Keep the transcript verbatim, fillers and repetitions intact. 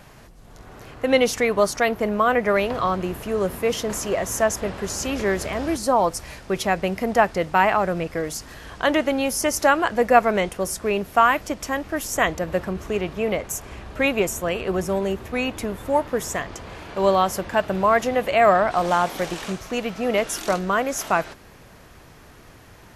The ministry will strengthen monitoring on the fuel efficiency assessment procedures and results which have been conducted by automakers. Under the new system, the government will screen five to ten percent of the completed units. Previously, it was only three to four percent. It will also cut the margin of error allowed for the completed units from minus five percent.